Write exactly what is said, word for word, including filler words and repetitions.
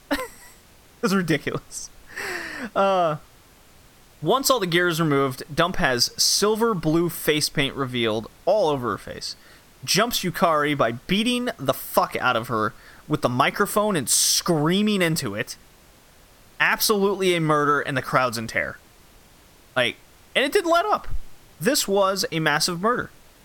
It was ridiculous. Uh, once all the gear is removed, Dump has silver blue face paint revealed all over her face. Jumps Yukari by beating the fuck out of her with the microphone and screaming into it. Absolutely a murder, and the crowd's in terror. Like, and it didn't let up. This was a massive murder.